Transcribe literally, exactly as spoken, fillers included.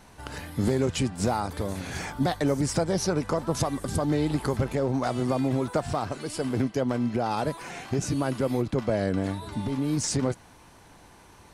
Velocizzato. Beh, l'ho visto adesso, ricordo fam famelico, perché avevamo molta fame, siamo venuti a mangiare e si mangia molto bene, benissimo.